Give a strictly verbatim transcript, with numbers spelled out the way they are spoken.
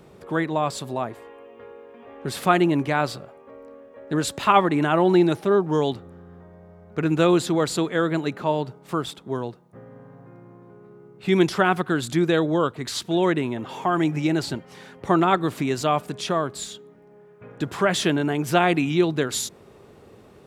great loss of life. There's fighting in Gaza. There is poverty not only in the third world, but in those who are so arrogantly called first world. Human traffickers do their work, exploiting and harming the innocent. Pornography is off the charts. Depression and anxiety yield their